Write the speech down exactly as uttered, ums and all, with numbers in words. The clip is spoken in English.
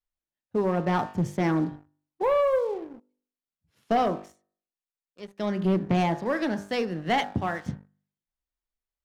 who are about to sound, woo! Folks, it's going to get bad. So we're going to save that part